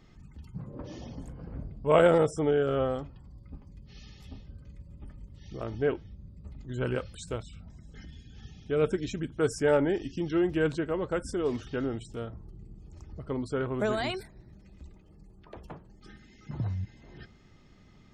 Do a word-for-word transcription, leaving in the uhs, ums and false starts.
Vay anasını ya. Lan ne güzel yapmışlar. Yaratık işi bitmez yani. İkinci oyun gelecek ama kaç sene olmuş gelmemiş daha. Bakalım bu sefer yapabilecek miyiz?